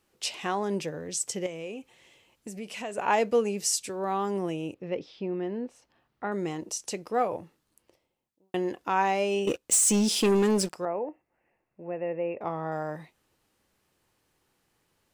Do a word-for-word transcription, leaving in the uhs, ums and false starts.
challengers today is because I believe strongly that humans are meant to grow. When I see humans grow, whether they are